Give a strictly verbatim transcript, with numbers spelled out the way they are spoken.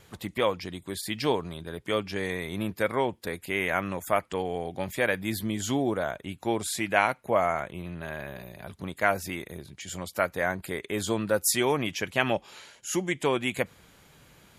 di piogge di questi giorni, delle piogge ininterrotte che hanno fatto gonfiare a dismisura i corsi d'acqua, in eh, alcuni casi eh, ci sono state anche esondazioni. Cerchiamo subito di capire